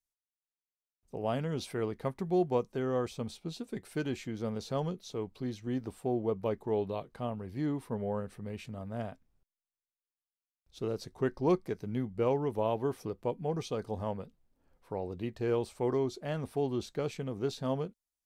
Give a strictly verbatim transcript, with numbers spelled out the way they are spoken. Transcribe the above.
The liner is fairly comfortable, but there are some specific fit issues on this helmet, so please read the full web bike roll dot com review for more information on that. So that's a quick look at the new Bell Revolver flip-up motorcycle helmet. For all the details, photos, and the full discussion of this helmet,